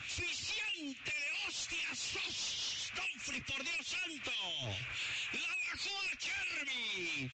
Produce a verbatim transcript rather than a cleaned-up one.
asfixiante de hostias sos, Dumfries, por Dios santo. La bajó a Cherby.